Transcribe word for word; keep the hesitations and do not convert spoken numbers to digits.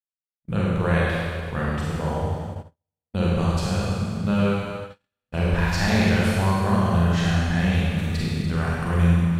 No bread, groaned the Mole. No butter, no... No pâté, no foie gras, no champagne, continued the Rat, grinning.